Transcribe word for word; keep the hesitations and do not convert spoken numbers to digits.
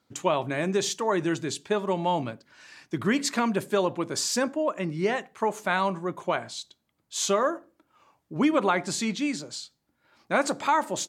twelve. Now, in this story, there's this pivotal moment. The Greeks come to Philip with a simple and yet profound request. Sir, we would like to see Jesus. Now, that's a powerful